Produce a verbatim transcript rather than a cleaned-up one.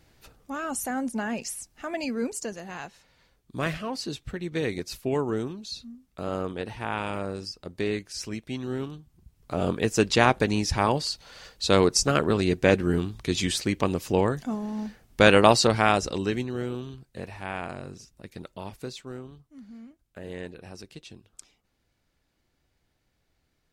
Wow, sounds nice. How many rooms does it have? My house is pretty big. It's four rooms. Mm-hmm. Um, it has a big sleeping room. Um, it's a Japanese house, so it's not really a bedroom because you sleep on the floor. Oh. But it also has a living room. It has like an office room, mm-hmm. and it has a kitchen.